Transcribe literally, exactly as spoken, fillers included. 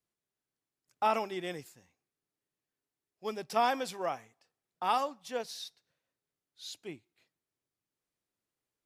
I don't need anything. When the time is right, I'll just speak.